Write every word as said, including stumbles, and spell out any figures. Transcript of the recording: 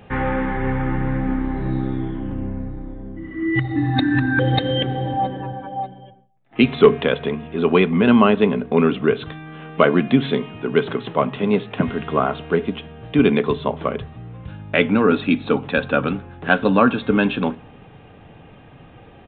Heat soak testing is a way of minimizing an owner's risk by reducing the risk of spontaneous tempered glass breakage due to nickel sulfide. Agnora's heat soak test oven has the largest dimensional